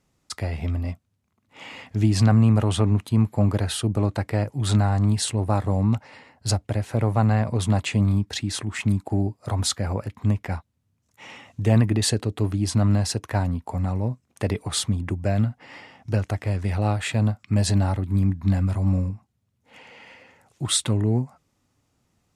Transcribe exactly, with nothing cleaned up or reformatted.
hymny. Významným rozhodnutím kongresu bylo také uznání slova Rom za preferované označení příslušníků romského etnika. Den, kdy se toto významné setkání konalo, tedy osmý duben, byl také vyhlášen Mezinárodním dnem Romů. U stolu